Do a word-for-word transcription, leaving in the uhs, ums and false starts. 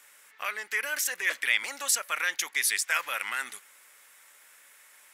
al enterarse del tremendo zafarrancho que se estaba armando.